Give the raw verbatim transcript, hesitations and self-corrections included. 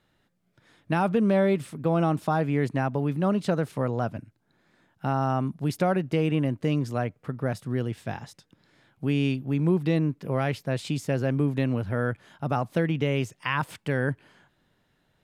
Now, I've been married for going on five years now, but we've known each other for eleven. Um, we started dating and things like progressed really fast. We we moved in, or I, as she says, I moved in with her about thirty days after